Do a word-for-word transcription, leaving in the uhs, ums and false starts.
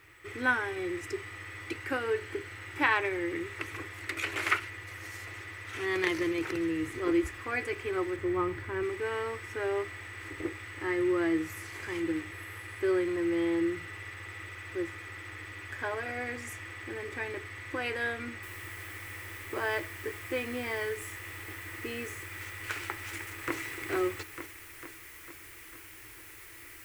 lines to decode the pattern. And I've been making these, well, these chords I came up with a long time ago, so I was kind of filling them in with colors and then trying to play them. But the thing is, these, oh,